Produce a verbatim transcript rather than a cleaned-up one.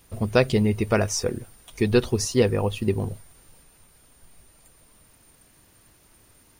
raconta qu'elle n'était pas la seule, que d'autres aussi avaient reçu des bonbons.